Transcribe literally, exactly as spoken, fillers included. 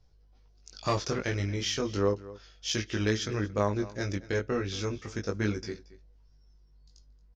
After an initial drop, circulation rebounded and the paper resumed profitability.